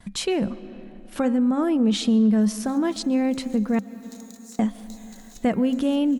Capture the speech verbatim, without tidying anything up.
Two, for the mowing machine goes so much nearer to the ground that we gain